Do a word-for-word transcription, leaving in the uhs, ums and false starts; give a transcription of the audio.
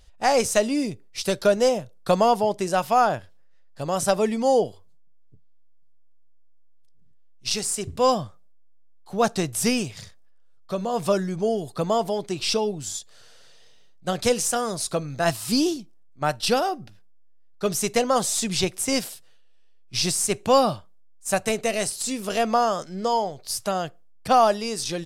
« Hey, salut, je te connais. Comment vont tes affaires? Comment ça va l'humour? » Je sais pas quoi te dire. Comment va l'humour? Comment vont tes choses? Dans quel sens? Comme ma vie? Ma job? Comme c'est tellement subjectif. Je sais pas. Ça t'intéresse-tu vraiment? Non, tu t'en calisses, je le